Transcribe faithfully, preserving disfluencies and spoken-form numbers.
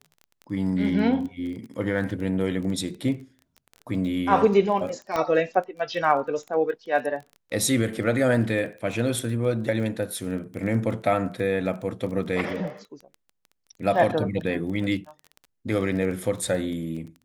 Mhm. quindi ovviamente prendo i legumi secchi, quindi... Ah, quindi non in scatola, infatti immaginavo, te lo stavo per chiedere. Eh sì, perché praticamente facendo questo tipo di alimentazione per noi è importante l'apporto proteico, Scusa. Certo, l'apporto perché proteico, quindi immagino. devo prendere per forza i,